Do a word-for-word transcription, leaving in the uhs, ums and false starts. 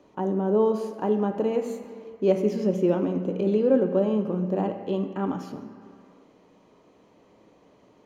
Alma dos, Alma tres y así sucesivamente. El libro lo pueden encontrar en Amazon.